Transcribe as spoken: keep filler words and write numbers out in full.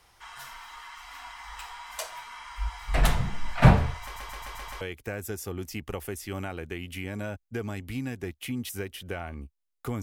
Proiectează soluții profesionale de igienă de mai bine de cincizeci de ani.